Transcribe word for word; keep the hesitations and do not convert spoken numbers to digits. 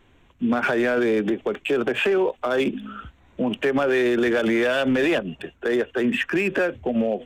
más allá de, de cualquier deseo, hay un tema de legalidad mediante. Ella está inscrita como